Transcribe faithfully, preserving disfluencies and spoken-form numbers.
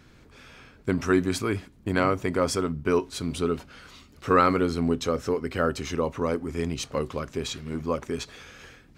than previously. You know, I think I sort of built some sort of parameters in which I thought the character should operate within. He spoke like this, he moved like this.